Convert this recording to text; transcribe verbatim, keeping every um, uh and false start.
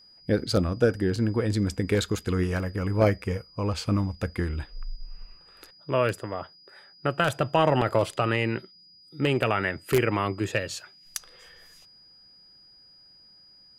Ja sanotaan, että kyllä se niin kuin ensimmäisten keskustelujen jälkeen oli vaikea olla sanomatta kyllä. Loistavaa. No tästä Parmakosta, niin minkälainen firma on kyseessä?